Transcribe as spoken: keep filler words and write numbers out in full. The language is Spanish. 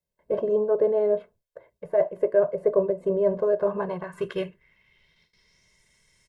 es lindo tener esa- ese, co- ese convencimiento de todas maneras. Así que